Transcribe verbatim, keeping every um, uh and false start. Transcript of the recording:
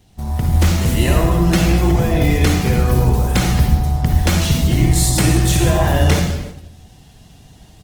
The only way to go, she used to try.